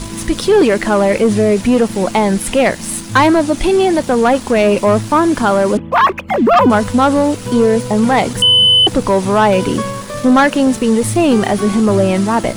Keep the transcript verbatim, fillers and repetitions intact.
Its peculiar color is very beautiful and scarce. I am of opinion that the light gray or fawn color with black marked muzzle, ears, and legs is a typical variety, the markings being the same as the Himalayan rabbit.